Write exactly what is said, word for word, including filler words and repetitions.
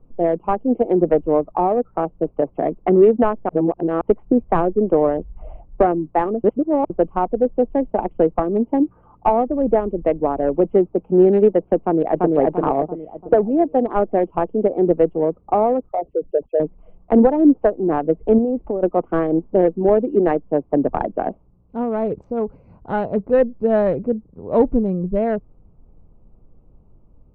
They're talking to individuals all across this district, and we've knocked on sixty thousand doors from Bowness, the top of this district, so actually Farmington, all the way down to Bigwater, which is the community that sits on the edge of Lake Powell. So we have been out there talking to individuals all across this district, and what I'm certain of is in these political times, there's more that unites us than divides us. All right, so uh, a good, uh, good opening there.